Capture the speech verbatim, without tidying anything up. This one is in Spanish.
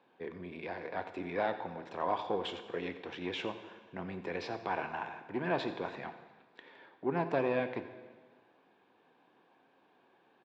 eh, mi a- actividad como el trabajo o esos proyectos y eso no me interesa para nada. Primera situación, una tarea que